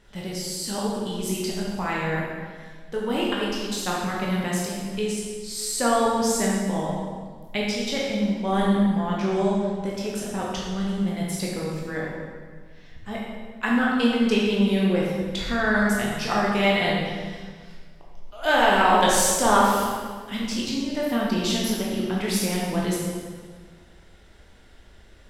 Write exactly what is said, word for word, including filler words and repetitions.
that is so easy to acquire. The way I teach stock market investing is so simple. I teach it in one module that takes about twenty minutes to go through. I, I'm not inundating you with terms and jargon and uh, all this stuff. I'm teaching you the foundation so that you understand what is